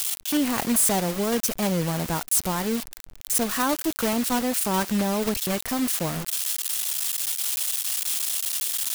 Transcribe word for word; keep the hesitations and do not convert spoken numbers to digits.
He hadn't said a word to anyone about Spotty, so how could Grandfather Frog know what he had come for?